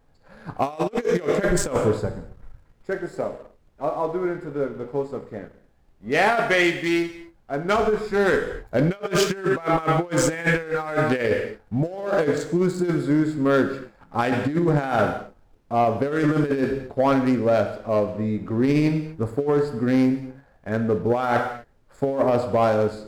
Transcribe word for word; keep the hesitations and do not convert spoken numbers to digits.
Uh, look at, yo, check this out for a second. Check this out. I'll, I'll do it into the, the close-up cam. Yeah, baby. Another shirt. Another shirt by my boy Xander and R J. More exclusive Zeus merch. I do have a very limited quantity left of the green, the forest green, and the black For Us By Us